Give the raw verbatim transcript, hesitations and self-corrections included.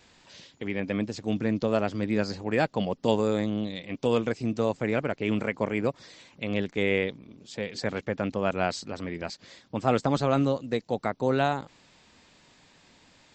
Evidentemente se cumplen todas las medidas de seguridad, como todo en, en todo el recinto ferial, pero aquí hay un recorrido en el que se, se respetan todas las, las medidas. Gonzalo, estamos hablando de Coca-Cola.